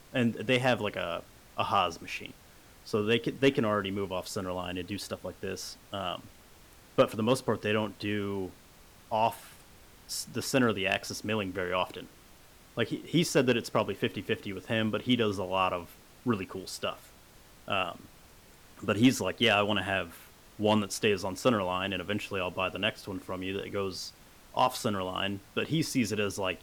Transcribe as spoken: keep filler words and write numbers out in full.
and they have like a, a Haas machine, so they can they can already move off center line and do stuff like this. Um, but for the most part, they don't do off the center of the axis milling very often. Like he he said that it's probably fifty-fifty with him, but he does a lot of really cool stuff. Um, but he's like, yeah, I want to have one that stays on center line, and eventually I'll buy the next one from you that goes off center line. But he sees it as like,